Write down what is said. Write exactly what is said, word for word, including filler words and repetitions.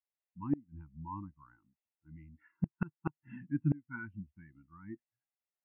Mine even have monograms. I mean, it's a new fashion statement, right?